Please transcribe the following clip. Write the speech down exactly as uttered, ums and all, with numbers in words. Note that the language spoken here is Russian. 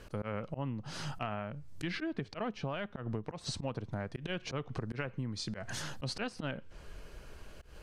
Он а, бежит, и второй человек как бы просто смотрит на это и дает человеку пробежать мимо себя. Но, соответственно,